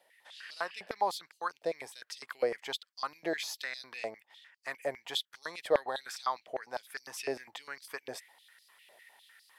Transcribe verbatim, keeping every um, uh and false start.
But I think the most important thing is that takeaway of just understanding and, and just bringing to our awareness how important that fitness is and doing fitness